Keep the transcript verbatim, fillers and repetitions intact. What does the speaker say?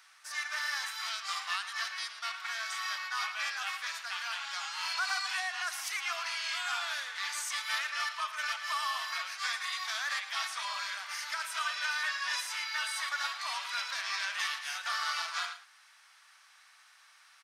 Silvestre, domani da Nimba Presta, una bella festa grande, alla bella signorina, e si vede un povero e povero, venite le casolla, casolla e messina, si vede un povero e bella ricca.